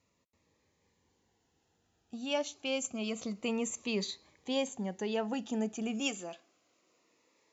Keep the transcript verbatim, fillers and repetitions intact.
ешь песня если ты не спишь песня то я выкину телевизор